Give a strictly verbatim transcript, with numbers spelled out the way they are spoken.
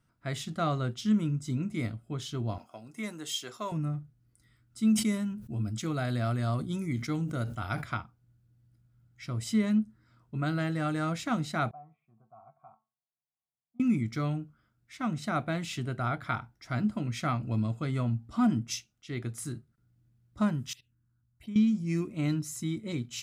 还是到了知名景点或是网红店的时候呢？今天我们就来聊聊英语中的打卡。首先，我们来聊聊上下班时的打卡。英语中，上下班时的打卡，传统上我们会用 punch 这个字。punch， P U N C H，